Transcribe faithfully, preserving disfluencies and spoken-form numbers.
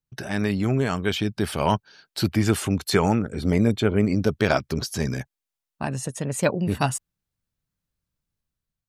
eine junge, engagierte Frau zu dieser Funktion als Managerin in der Beratungsszene? War das jetzt eine sehr umfassende?